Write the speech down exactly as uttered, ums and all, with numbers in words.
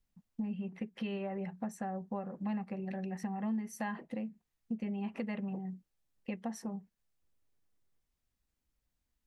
Me dijiste que habías pasado por, bueno, que la relación era un desastre y tenías que terminar. ¿Qué pasó?